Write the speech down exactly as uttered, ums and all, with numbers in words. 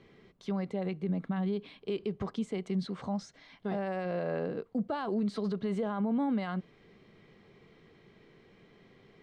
qui ont été avec des mecs mariés et, et pour qui ça a été une souffrance, ouais. euh, ou pas, ou une source de plaisir à un moment, mais un